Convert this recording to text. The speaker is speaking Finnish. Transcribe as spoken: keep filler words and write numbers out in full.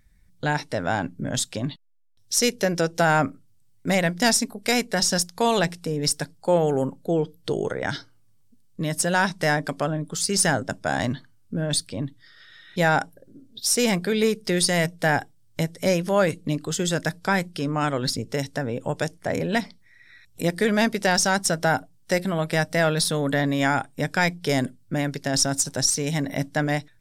lähtevään myöskin. Sitten tota, meidän pitäisi niinku kehittää sellaista kollektiivista koulun kulttuuria, niin että se lähtee aika paljon niinku sisältäpäin myöskin. Ja siihen kyllä liittyy se, että et ei voi niinku sysätä kaikkiin mahdollisiin tehtäviin opettajille. Ja kyllä meidän pitää satsata teknologiateollisuuden ja, ja kaikkien meidän pitää satsata siihen, että me